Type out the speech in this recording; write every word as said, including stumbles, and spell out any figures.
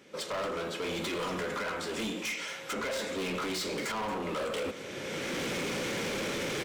experiments where you do one hundred grams of each, progressively increasing the carbon loading.